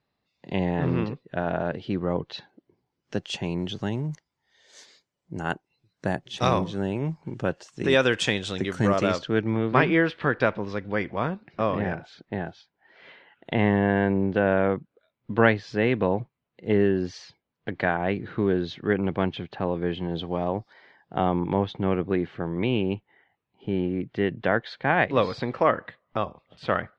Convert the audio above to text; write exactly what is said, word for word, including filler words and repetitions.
and mm-hmm. uh, he wrote The Changeling, not that Changeling, oh. but the, the other Changeling the you Clint brought Eastwood up. Movie. My ears perked up. I was like, wait, what? Oh, yes, yeah. yes. And uh, Bryce Zabel is a guy who has written a bunch of television as well. Um, most notably for me, he did Dark Skies. Lois and Clark. Oh, sorry.